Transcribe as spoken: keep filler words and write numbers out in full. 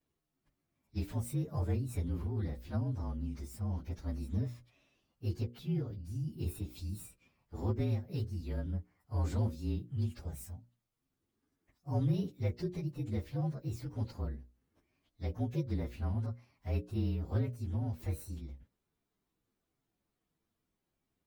Les Français envahissent à nouveau la Flandre en mille deux cent quatre-vingt-dix-neuf et capturent Guy et ses fils, Robert et Guillaume, en janvier mille trois cents. En mai, la totalité de la Flandre est sous contrôle. La conquête de la Flandre a été relativement facile.